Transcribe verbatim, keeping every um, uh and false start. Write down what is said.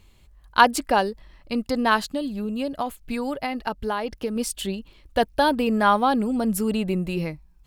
ਅੱਜ ਕੱਲ੍ਹ international union of pure and applied chemistry ਤੱਤਾਂ ਦੇ ਨਾਵਾਂ ਨੂੰ ਮਨਜ਼ੂਰੀ ਦਿੰਦੀ ਹੈ।